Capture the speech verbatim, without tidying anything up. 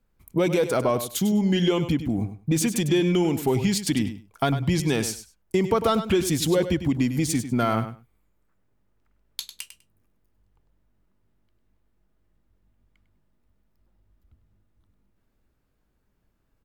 wey get about two million people. The city dey known for history and business. Important places where people dey visit na